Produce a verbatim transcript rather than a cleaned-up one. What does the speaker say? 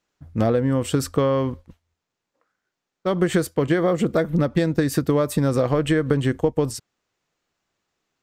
No ale mimo wszystko kto by się spodziewał, że tak w napiętej sytuacji na Zachodzie będzie kłopot z